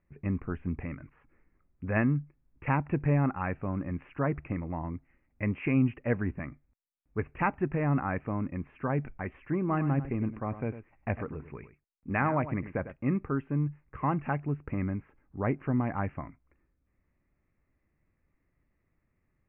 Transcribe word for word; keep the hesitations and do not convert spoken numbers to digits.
in-person payments. Then, Tap to Pay on iPhone and Stripe came along and changed everything. With Tap to Pay on iPhone and Stripe, I streamlined my payment process effortlessly. Now I can accept in-person, contactless payments right from my iPhone.